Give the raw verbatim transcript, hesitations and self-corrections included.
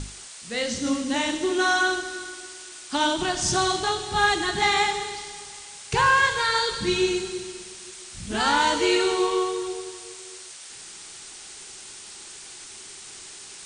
Ves d'un nen d'una al bressol del Penedès, Canal Pi Ràdio.